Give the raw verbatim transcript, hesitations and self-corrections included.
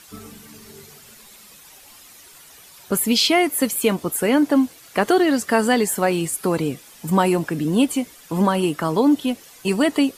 Посвящается всем пациентам, которые рассказали свои истории в моем кабинете, в моей колонке и в этой